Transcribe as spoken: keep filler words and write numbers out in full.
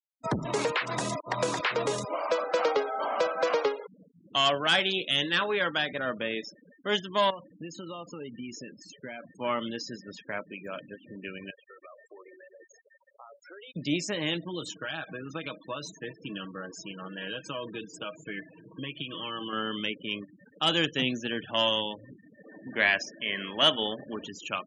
Alrighty, and now we are back at our base. First of all, this was also a decent scrap farm. This is the scrap we got just from doing this for about forty minutes. A uh, pretty decent handful of scrap. It was like a plus fifty number I've seen on there. That's all good stuff for making armor, making other things that are tall, grass, and level, which is chop